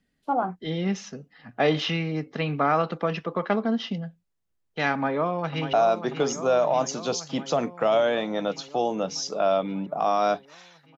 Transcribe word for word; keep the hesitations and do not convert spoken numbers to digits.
Falar. Isso. Aí de trem-bala, tu pode ir pra qualquer lugar da China, que é a maior região. Uh, because the answer just keeps on growing in its fullness. Um, I,